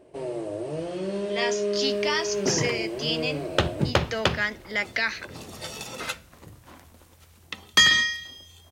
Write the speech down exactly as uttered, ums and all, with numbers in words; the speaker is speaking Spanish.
Las chicas se detienen y tocan la caja.